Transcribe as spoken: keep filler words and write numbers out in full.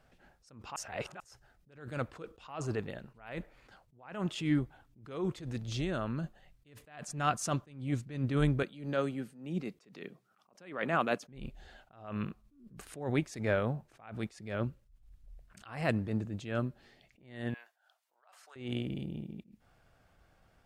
some podcasts that are going to put positive in, right? Why don't you go to the gym if that's not something you've been doing, but you know you've needed to do? I'll tell you right now, that's me. Um, four weeks ago, five weeks ago, I hadn't been to the gym in roughly